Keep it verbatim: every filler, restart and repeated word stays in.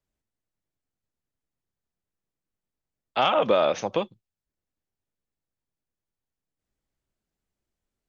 Ah bah sympa.